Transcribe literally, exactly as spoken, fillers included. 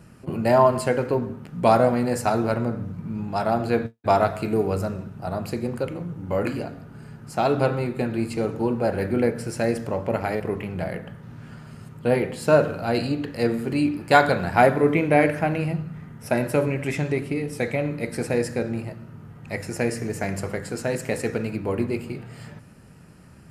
नया ऑनसेट है तो बारह महीने साल भर में आराम से बारह किलो वज़न आराम से गेन कर लो, बढ़िया। साल भर में you can reach your goal by regular exercise, proper high protein diet. Right sir, I eat every, क्या करना है? हाई प्रोटीन डाइट खानी है, साइंस ऑफ न्यूट्रिशन देखिए। सेकंड, एक्सरसाइज करनी है, एक्सरसाइज के लिए साइंस ऑफ एक्सरसाइज, कैसे बनेगी बॉडी देखिए।